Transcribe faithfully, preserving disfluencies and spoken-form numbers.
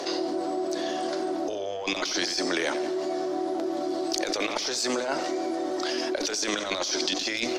о нашей земле. Это наша земля, это земля наших детей,